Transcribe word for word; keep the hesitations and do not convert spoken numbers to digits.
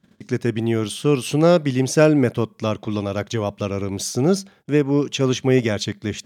Bisiklete biniyoruz sorusuna bilimsel metotlar kullanarak cevaplar aramışsınız ve bu çalışmayı gerçekleştirmişsiniz.